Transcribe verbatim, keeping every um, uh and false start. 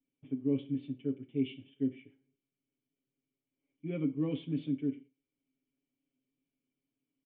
a gross misinterpretation of Scripture. You have a gross misinterpretation.